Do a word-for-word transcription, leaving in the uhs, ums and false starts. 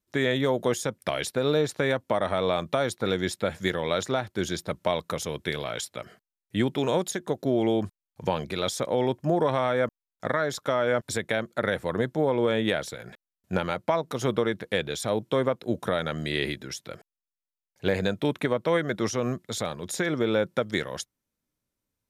sotien joukoissa taistelleista ja parhaillaan taistelevista virolaislähtöisistä palkkasotilaista. Jutun otsikko kuuluu "Vankilassa ollut murhaaja, raiskaaja sekä reformipuolueen jäsen. Nämä palkkasoturit edesauttoivat Ukrainan miehitystä." Lehden tutkiva toimitus on saanut selville, että Virosta